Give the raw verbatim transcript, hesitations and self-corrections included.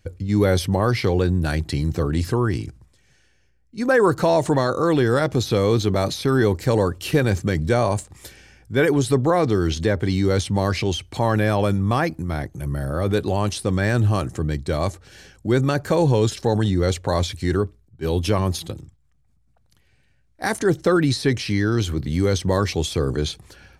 U S Marshal in nineteen thirty-three. You may recall from our earlier episodes about serial killer Kenneth McDuff that it was the brothers, Deputy U S Marshals Parnell and Mike McNamara, that launched the manhunt for McDuff with my co-host, former U S Prosecutor Bill Johnston. After thirty-six years with the U S Marshal Service,